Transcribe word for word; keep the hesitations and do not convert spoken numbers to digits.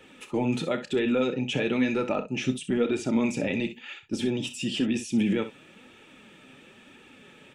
Aufgrund aktueller Entscheidungen der Datenschutzbehörde sind wir uns einig, dass wir nicht sicher wissen, wie wir